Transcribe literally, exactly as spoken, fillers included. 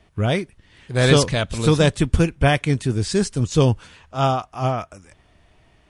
right? That so, is capitalism. So that to put back into the system. So uh, uh,